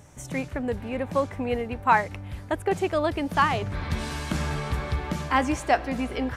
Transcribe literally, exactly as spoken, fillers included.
Street from the beautiful community park. Let's go take a look inside. As you step through these incredible